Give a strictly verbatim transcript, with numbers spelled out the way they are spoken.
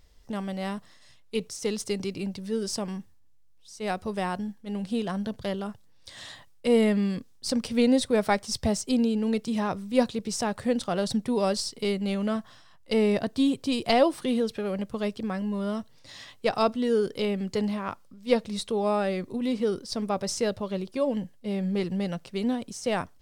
når man er et selvstændigt individ, som ser på verden med nogle helt andre briller. Øhm, som kvinde skulle jeg faktisk passe ind i nogle af de her virkelig bizarre kønsroller, som du også øh, nævner. Øh, og de, de er jo frihedsberøvende på rigtig mange måder. Jeg oplevede øh, den her virkelig store øh, ulighed, som var baseret på religion øh, mellem mænd og kvinder især.